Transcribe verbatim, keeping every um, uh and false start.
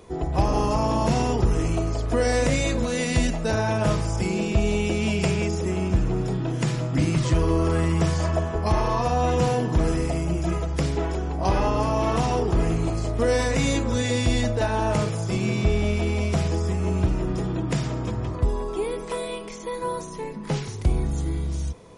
Always pray without ceasing. Rejoice always. Always pray without ceasing. Give thanks in all circumstances.